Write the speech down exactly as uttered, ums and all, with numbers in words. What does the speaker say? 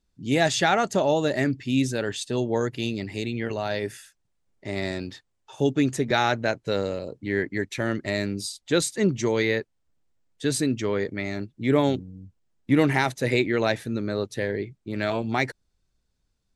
Yeah, shout out to all the M Ps that are still working and hating your life and hoping to God that the your your term ends. Just enjoy it. Just enjoy it, man. You don't mm. you don't have to hate your life in the military, you know. My